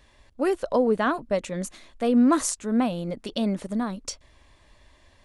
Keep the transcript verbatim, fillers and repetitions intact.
With or without bedrooms, they must remain at the inn for the night.